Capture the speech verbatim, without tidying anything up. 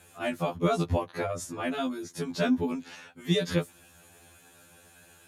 Einfach Börse Podcast. Mein Name ist Tim Tempo und wir treffen